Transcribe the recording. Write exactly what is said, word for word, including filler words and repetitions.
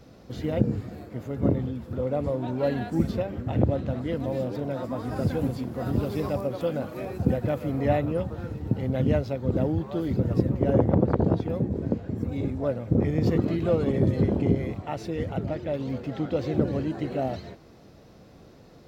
social, que fue con el programa Uruguay Impulsa, al cual también vamos a hacer una capacitación de cinco mil doscientas personas de acá a fin de año, en alianza con la U T U y con las entidades de capacitación. Y bueno, es de ese estilo de, de que hace, ataca el Instituto Haciendo Política